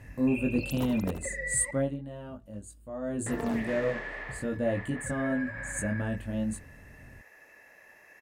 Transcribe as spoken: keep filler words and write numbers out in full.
over the canvas, spreading out as far as it can go so that it gets on semi-trans